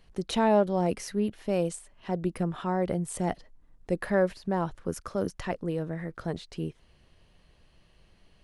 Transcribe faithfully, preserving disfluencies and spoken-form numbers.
The childlike sweet face had become hard and set. The curved mouth was closed tightly over her clenched teeth.